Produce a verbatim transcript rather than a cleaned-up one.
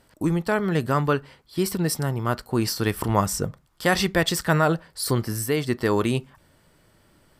Uimitoarea Memele Gumball este un desen animat cu o istorie frumoasă. Chiar și pe acest canal sunt zeci de teorii